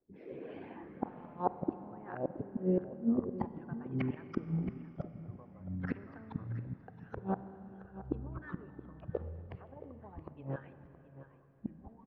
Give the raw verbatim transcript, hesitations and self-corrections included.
이모야, 그 자녀가 많이 달랐고 그래서 이모는 다른 상황입니다.